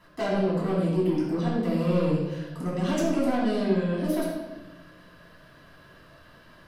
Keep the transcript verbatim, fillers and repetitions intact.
다는 그런 얘기도 있고 한데, 그러면 하중 계산을 했었